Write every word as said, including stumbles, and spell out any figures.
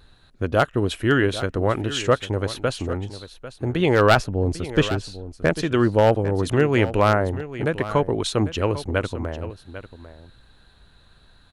The doctor was furious at the wanton destruction of his specimens, and being irascible and suspicious, fancied the revolver was merely a blind, and had to culprit with some jealous medical man.